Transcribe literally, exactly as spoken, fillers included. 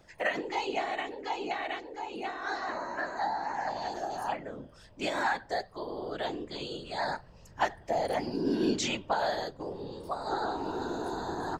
ರಂಗಯ್ಯ ರಂಗಯ್ಯ ರಂಗಯ್ಯ ಹಾಡು ದ್ಯಾತಕೋ ರಂಗಯ್ಯ ಅತ್ತರಂಜಿ ಪಗುಮ್ಮ